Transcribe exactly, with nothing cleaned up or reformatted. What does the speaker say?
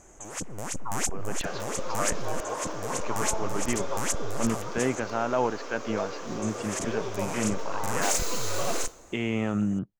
Pues rechazo, ¿sabes? Porque pues vuelvo y digo, cuando tú te dedicas a labores creativas, donde tienes que usar tu ingenio para crear, eh,